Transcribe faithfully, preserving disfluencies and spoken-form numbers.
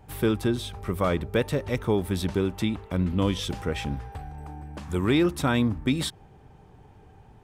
filters provide better echo visibility and noise suppression. The real-time B